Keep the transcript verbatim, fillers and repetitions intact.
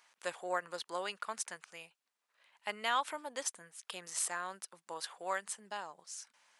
The horn was blowing constantly, and now from a distance came the sound of both horns and bells.